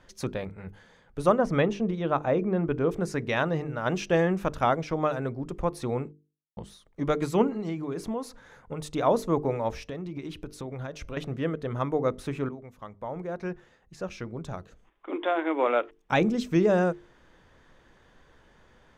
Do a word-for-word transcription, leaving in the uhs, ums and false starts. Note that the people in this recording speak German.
zu denken. Besonders Menschen, die ihre eigenen Bedürfnisse gerne hinten anstellen, vertragen schon mal eine gute Portion. Über gesunden Egoismus und die Auswirkungen auf ständige Ich-Bezogenheit sprechen wir mit dem Hamburger Psychologen Frank Baumgärtel. Ich sage schönen guten Tag. Guten Tag, Herr Wollert. Eigentlich will ja